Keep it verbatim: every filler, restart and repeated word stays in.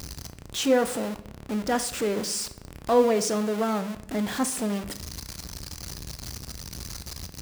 cheerful, industrious, always on the run and hustling.